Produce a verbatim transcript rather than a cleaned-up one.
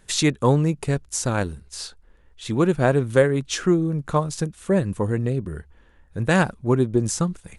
If she had only kept silence, she would have had a very true and constant friend for her neighbor, and that would have been something.